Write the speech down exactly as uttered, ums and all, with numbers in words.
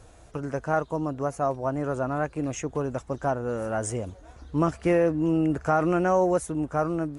پر د کار کوم دوه سوه افغانۍ روزانه راکړي نو شکر د خپل کار راضي یم. مخکې کارونه نه وو، اوس کارونه